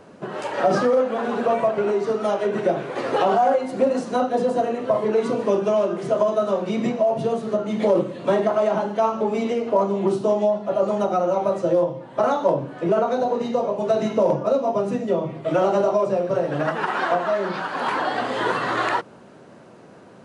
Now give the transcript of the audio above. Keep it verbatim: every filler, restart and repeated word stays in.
As your non-medical population na kaibigan, ang R H bill is not necessarily population control. It's about ano, giving options to the people. May kakayahan kang pumili kung anong gusto mo at anong nakararapat sa'yo. Parang ako, naglalakad ako dito, papunta dito. Ano mapansin nyo? Naglalakad ako, siyempre. Okay.